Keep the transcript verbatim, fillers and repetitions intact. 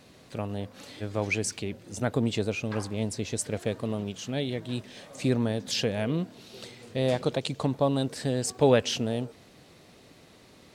strony wałbrzyskiej, znakomicie zresztą rozwijającej się strefy ekonomicznej, jak i firmy trzy M, jako taki komponent społeczny.